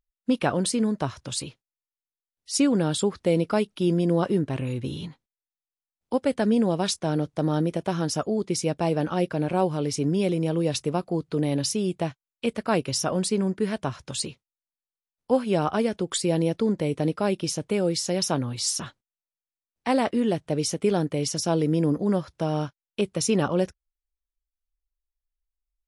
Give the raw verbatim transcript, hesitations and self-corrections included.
mikä on sinun tahtosi. Siunaa suhteeni kaikkiin minua ympäröiviin. Opeta minua vastaanottamaan mitä tahansa uutisia päivän aikana rauhallisin mielin ja lujasti vakuuttuneena siitä, että kaikessa on sinun pyhä tahtosi. Ohjaa ajatuksiani ja tunteitani kaikissa teoissa ja sanoissa. Älä yllättävissä tilanteissa salli minun unohtaa, että sinä olet